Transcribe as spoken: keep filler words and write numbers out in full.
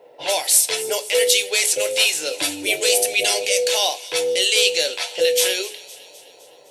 Horse, no energy waste, no diesel. We race and we don't get caught. Illegal, hella true.